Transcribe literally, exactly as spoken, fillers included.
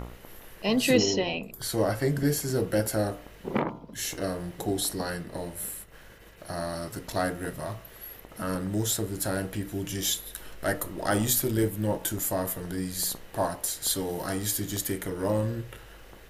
Interesting. So, so I think this is a better sh- um, coastline of uh, the Clyde River, and most of the time people just like I used to live not too far from these parts, so I used to just take a run